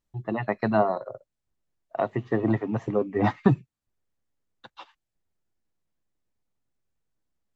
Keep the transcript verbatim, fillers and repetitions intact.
ثلاثة كده، أفيد شغلي في الناس اللي قدامي.